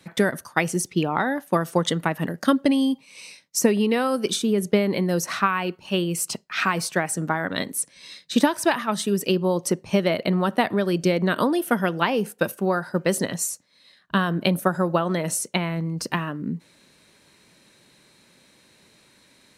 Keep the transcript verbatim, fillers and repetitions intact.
director of crisis P R for a Fortune five hundred company. So you know that she has been in those high-paced, high-stress environments. She talks about how she was able to pivot and what that really did, not only for her life, but for her business um, and for her wellness and um,